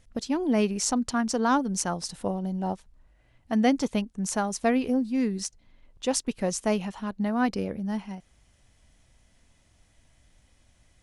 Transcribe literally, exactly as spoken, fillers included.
But young ladies sometimes allow themselves to fall in love, and then to think themselves very ill-used, just because they have had no idea in their head.